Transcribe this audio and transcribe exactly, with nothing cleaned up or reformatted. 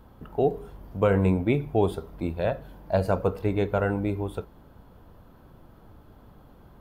को बर्निंग भी हो सकती है। ऐसा पथरी के कारण भी हो सकता है।